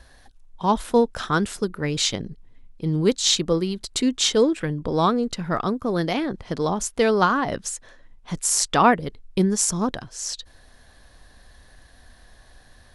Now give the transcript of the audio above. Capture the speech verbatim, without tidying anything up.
awful conflagration in which she believed two children belonging to her uncle and aunt had lost their lives had started in the sawdust.